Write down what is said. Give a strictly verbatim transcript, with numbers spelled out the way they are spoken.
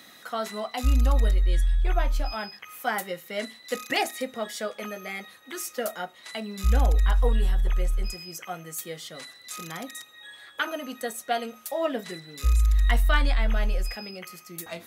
Cosmo, and you know what it is. You're right here on five F M, the best hip-hop show in the land, the Stir Up, and you know I only have the best interviews on this here show. Tonight, I'm going to be dispelling all of the rumors. Ifani Imani is coming into studio.